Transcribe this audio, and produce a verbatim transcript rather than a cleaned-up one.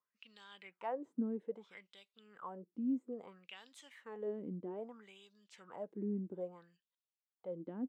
Gnade ganz neu für dich entdecken und diesen in ganzer Fülle in deinem Leben zum Erblühen bringen. Denn dazu